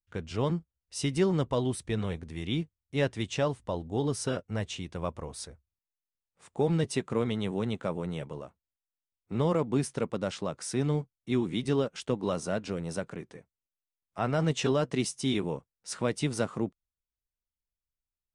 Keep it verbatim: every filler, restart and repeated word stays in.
Джон сидел на полу спиной к двери и отвечал вполголоса на чьи-то вопросы. В комнате кроме него никого не было. Нора быстро подошла к сыну и увидела, что глаза Джонни закрыты. Она начала трясти его, схватив за хруп